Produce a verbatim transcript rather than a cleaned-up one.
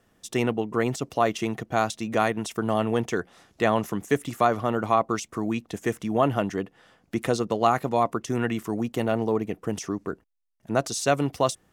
Sustainable grain supply chain capacity guidance for non-winter, down from fifty-five hundred hoppers per week to fifty-one hundred because of the lack of opportunity for weekend unloading at Prince Rupert. And that's a seven plus